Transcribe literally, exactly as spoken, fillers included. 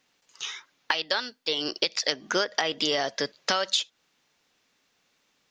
I don't think it's a good idea to touch